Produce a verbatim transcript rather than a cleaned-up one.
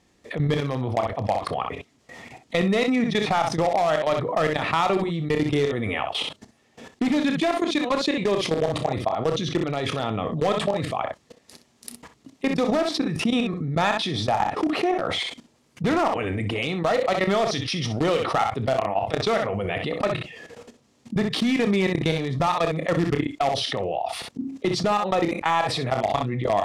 a minimum of like a buck twenty. And then you just have to go, all right, like, all right, now how do we mitigate everything else? Because if Jefferson, let's say he goes for one twenty-five, let's just give him a nice round number, one twenty-five. If the rest of the team matches that, who cares? They're not winning the game, right? Like, I mean, unless the Chiefs really crap the bet on offense, they're not going to win that game. Like, the key to me in the game is not letting everybody else go off. It's not letting Addison have one hundred yards.